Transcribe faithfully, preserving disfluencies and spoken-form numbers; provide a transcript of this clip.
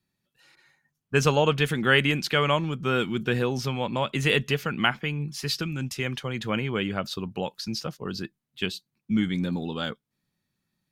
there's a lot of different gradients going on with the with the hills and whatnot. Is it a different mapping system than T M twenty twenty where you have sort of blocks and stuff, or is it just moving them all about?